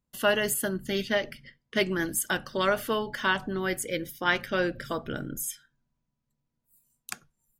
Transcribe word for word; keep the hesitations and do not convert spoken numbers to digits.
photosynthetic pigments are chlorophyll, carotenoids, and phycobilins.